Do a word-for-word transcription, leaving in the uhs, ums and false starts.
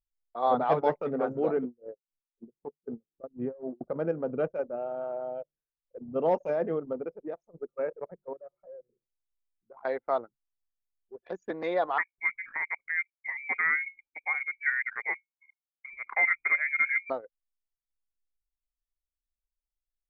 اه انا فبحب عاوز اصلا اكتب ماس الامور بقى. ال- اللي تخص النوستالجيا، وكمان المدرسه ده، الدراسه يعني والمدرسه دي احسن ذكريات الواحد كونها في حياته. ده حقيقي فعلا. وتحس ان هي معاك.